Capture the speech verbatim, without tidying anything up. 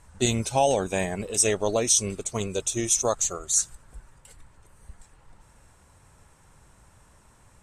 Being taller than is a relation between the two structures.